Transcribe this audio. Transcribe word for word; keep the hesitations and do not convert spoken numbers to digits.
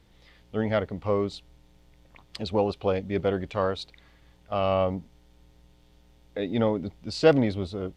learning how to compose as well as play, be a better guitarist. Um, you know, the, the seventies was a